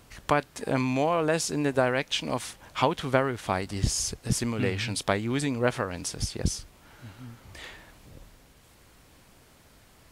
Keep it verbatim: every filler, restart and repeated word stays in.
but uh, more or less in the direction of how to verify these uh, simulations mm-hmm. by using references, yes. Mm-hmm.